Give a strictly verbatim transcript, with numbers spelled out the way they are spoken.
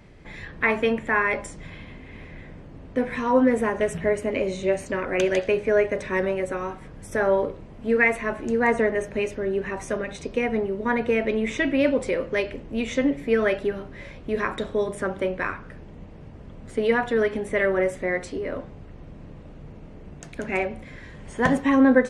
I think that the problem is that this person is just not ready. Like, they feel like the timing is off. So you guys have, you guys are in this place where you have so much to give and you want to give, and you should be able to. Like, you shouldn't feel like you you have to hold something back. So you have to really consider what is fair to you. Okay, so that is pile number two.